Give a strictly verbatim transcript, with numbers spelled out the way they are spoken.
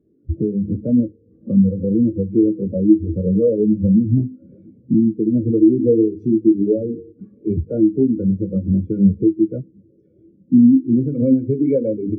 Eh, estamos, cuando recorrimos cualquier otro país desarrollado, vemos lo mismo y tenemos el orgullo de decir que Uruguay está en punta en esa transformación energética. Y en esa transformación energética la electrificación